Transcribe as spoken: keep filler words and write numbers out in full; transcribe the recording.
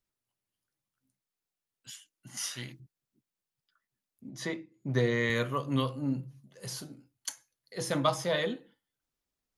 Sí, sí, de Ro- no, mm, es, es en base a él,